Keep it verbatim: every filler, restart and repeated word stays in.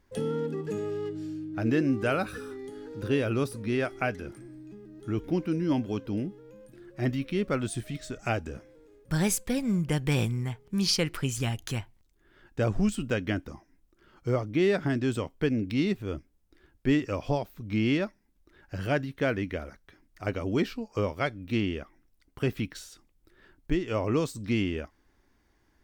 Anen dalach dre alos gea ad. Le contenu en breton, indiqué par le suffixe ad. Brespen da ben, Michel Priziac. Da housu da gintan. Ur ger hein deus ur pen gev, pe ur horf ger, radical egalak. Hag a wecho ur rak ger, préfixe, pe ur los ger.